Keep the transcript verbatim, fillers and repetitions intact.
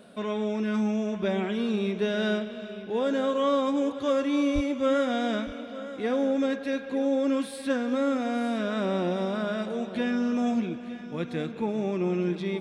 يرونه بعيدا ونراه قريبا يوم تكون السماء كالمهل وتكون الجبال